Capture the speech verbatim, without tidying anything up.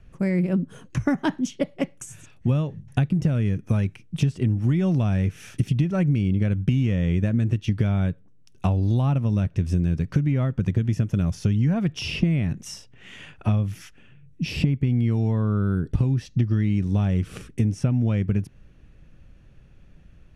aquarium projects. Well, I can tell you, like, just in real life, if you did like me and you got a B A, that meant that you got a lot of electives in there that could be art, but they could be something else. So you have a chance of shaping your post-degree life in some way, but it's